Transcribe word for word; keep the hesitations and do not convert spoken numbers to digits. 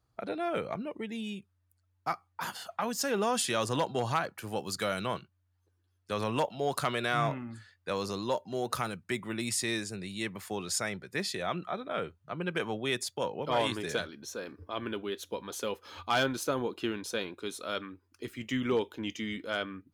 I don't know. I'm not really. I, I would say last year I was a lot more hyped with what was going on. There was a lot more coming out. Mm. There was a lot more kind of big releases, and the year before the same. But this year, I'm I don't know. I'm in a bit of a weird spot. What about oh, you? I'm there? Exactly the same. I'm in a weird spot myself. I understand what Kieran's saying because um, if you do look and you do um,